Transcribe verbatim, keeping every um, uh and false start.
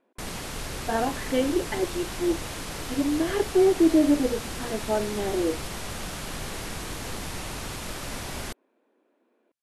برام خیلی عجیب بود. اگه مرد باید اجازه بده که سر کار نره.